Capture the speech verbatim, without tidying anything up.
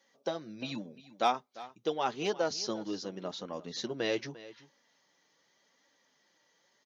mil, tá? Então, a redação do Exame Nacional do Ensino Médio